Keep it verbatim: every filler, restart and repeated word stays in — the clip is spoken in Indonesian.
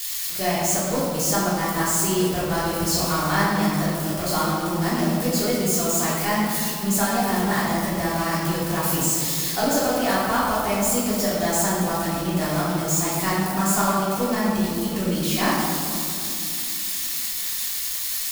Gaya tersebut bisa mengatasi berbagai persoalan yang persoalan lingkungan yang mungkin sulit diselesaikan, misalnya karena ada kendala geografis. Lalu seperti apa potensi kecerdasan buatan ini dalam menyelesaikan masalah lingkungan di Indonesia?